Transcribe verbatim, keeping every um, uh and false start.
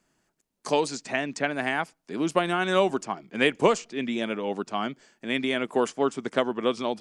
closes ten, ten and a half. They lose by nine in overtime. And they'd pushed Indiana to overtime. And Indiana, of course, flirts with the cover but doesn't